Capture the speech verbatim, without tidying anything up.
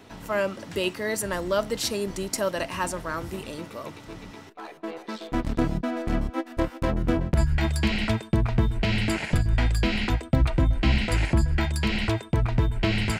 from Baker's, and I love the chain detail that it has around the ankle.